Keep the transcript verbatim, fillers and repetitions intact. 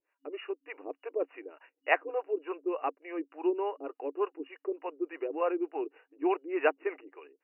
আমি সত্যি ভাবতে পারছি না এখনো পর্যন্ত আপনি ওই পুরনো আর কঠোর প্রশিক্ষণ পদ্ধতি ব্যবহারের উপর জোর দিয়ে যাচ্ছেন কি করে।